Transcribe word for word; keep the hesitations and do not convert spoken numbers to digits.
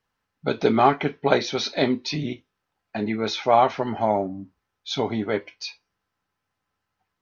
But the market-place was empty, and he was far from home, so he wept.